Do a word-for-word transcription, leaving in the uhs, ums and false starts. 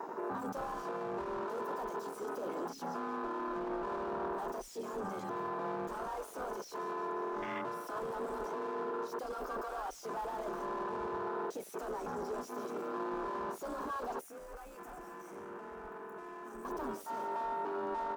あなたはどこかで気づいているんでしょう。私病んでる、かわいそうでしょ。そんなもので人の心は縛られない。気づかないふりをしている。その方が都合がいいからだね。あなたのせい。